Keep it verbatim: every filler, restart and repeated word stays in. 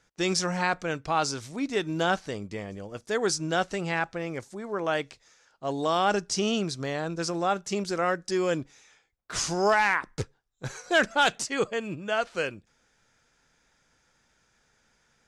things are happening positive. If we did nothing, Daniel, if there was nothing happening, if we were like a lot of teams, man, there's a lot of teams that aren't doing crap. They're not doing nothing.